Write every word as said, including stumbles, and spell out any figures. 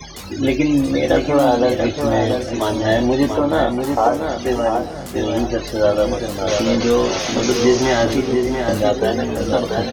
लेकिन मेरा थोड़ा अलग इसमें मानना है। मुझे तो ना मुझे तो ना दीवानी सबसे ज़्यादा पसंद आती है, जो मतलब जिसमें आती जिसमें आ जाता है ना।